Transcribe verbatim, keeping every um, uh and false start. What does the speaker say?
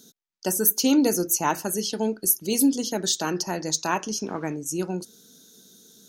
Das System der Sozialversicherung ist wesentlicher Bestandteil der staatlichen Organisierung.